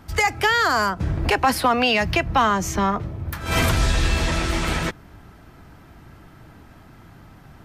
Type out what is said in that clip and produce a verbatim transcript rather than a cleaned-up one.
De acá. ¿Qué pasó, amiga? ¿Qué pasa?